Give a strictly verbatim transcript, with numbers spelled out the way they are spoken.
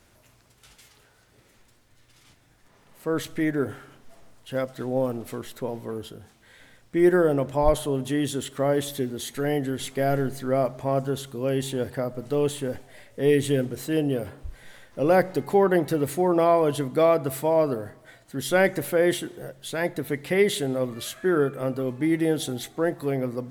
First Peter chapter one, first twelve verses. Peter, an apostle of Jesus Christ, to the strangers scattered throughout Pontus, Galatia, Cappadocia, Asia, and Bithynia, elect according to the foreknowledge of God the Father, through sanctification, sanctification of the Spirit unto obedience and sprinkling of the